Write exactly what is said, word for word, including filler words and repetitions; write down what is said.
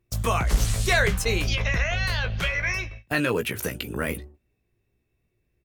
Spark, guaranteed. Yeah, baby! I know what you're thinking, right?